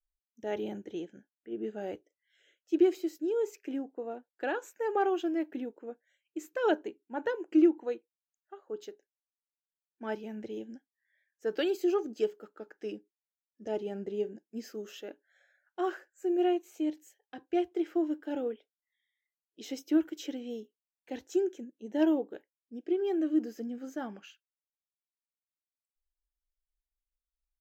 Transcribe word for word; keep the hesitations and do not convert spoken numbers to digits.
Дарья Андреевна перебивает. Тебе все снилось, Клюква, красная мороженая Клюква, и стала ты мадам Клюквой. Хохочет. Марья Андреевна. Зато не сижу в девках, как ты. Дарья Андреевна, не слушая. Ах, замирает сердце, опять трефовый король. И шестерка червей, Картинкин и дорога. Непременно выйду за него замуж.